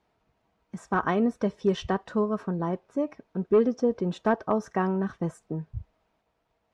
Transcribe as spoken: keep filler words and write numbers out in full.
Es war eines der vier Stadttore von Leipzig und bildete den Stadtausgang nach Westen.